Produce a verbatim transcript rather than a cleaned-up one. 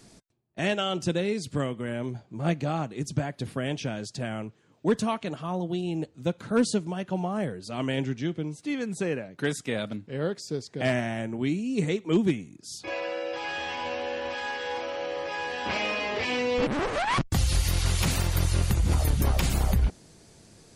And on today's program, my God, it's back to Franchise Town. We're talking Halloween, The Curse of Michael Myers. I'm Andrew Jupin. Steven Sadak. Chris Gavin. Eric Siska. And we hate movies.